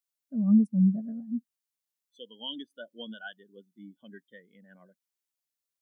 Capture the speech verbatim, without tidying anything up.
The longest one you've ever run? So the longest that one that I did was the one hundred K in Antarctica.